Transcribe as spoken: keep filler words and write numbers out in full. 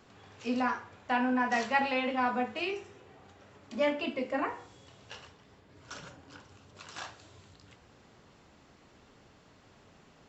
ఇలా తను నా దగ్గర లేడు కాబట్టి జర్కిట్ కదా